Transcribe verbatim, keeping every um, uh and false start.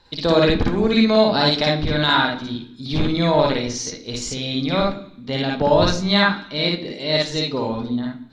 Vincitore plurimo ai campionati juniores e senior della Bosnia ed Erzegovina.